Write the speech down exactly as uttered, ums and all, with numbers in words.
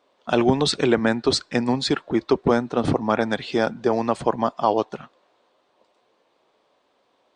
Algunos elementos en un circuito pueden transformar energía de una forma a otra.